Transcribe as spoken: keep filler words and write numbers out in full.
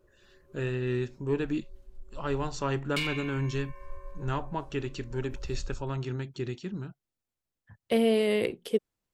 Ee, böyle bir hayvan sahiplenmeden önce ne yapmak gerekir? Böyle bir teste falan girmek gerekir mi? Ee,